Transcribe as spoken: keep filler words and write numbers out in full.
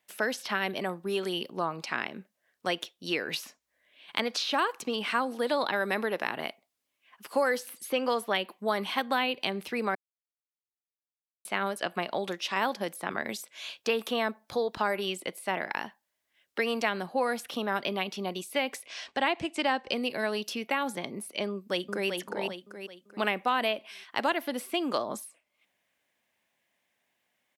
First time in a really long time, like years. And it shocked me how little I remembered about it. Of course, singles like One Headlight and Three More sounds of my older childhood summers, day camp, pool parties, et cetera. Bringing Down the Horse came out in nineteen ninety-six, but I picked it up in the early two thousands in late grade late, school. Late, late, late, when I bought it, I bought it for the singles.